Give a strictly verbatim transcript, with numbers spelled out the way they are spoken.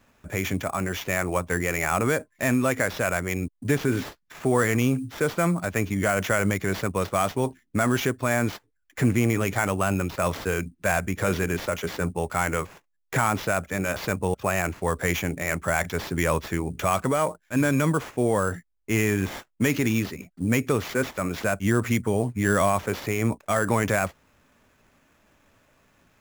the patient to understand what they're getting out of it. And like I said, I mean, this is for any system. I think you got to try to make it as simple as possible. Membership plans conveniently kind of lend themselves to that because it is such a simple kind of concept and a simple plan for patient and practice to be able to talk about. And then number four is make it easy. Make those systems that your people, your office team are going to have